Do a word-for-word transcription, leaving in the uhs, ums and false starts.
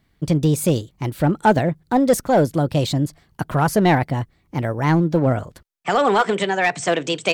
Washington, D C, and from other undisclosed locations across America and around the world. Hello and welcome to another episode of Deep State